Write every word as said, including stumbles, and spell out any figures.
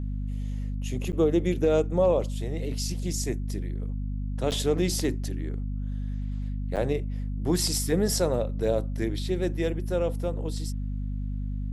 Çünkü böyle bir dayatma var. Seni eksik hissettiriyor. Taşralı hissettiriyor. Yani bu sistemin sana dayattığı bir şey ve diğer bir taraftan o sistem